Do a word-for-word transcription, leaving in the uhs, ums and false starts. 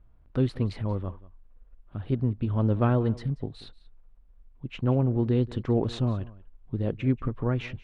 Those things, however, are hidden behind the veil in temples, which no one will dare to draw aside without due preparation.